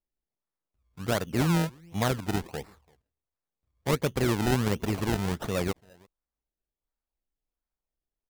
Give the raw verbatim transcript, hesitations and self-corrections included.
Гордыня – мать грехов. Это проявление презрения человека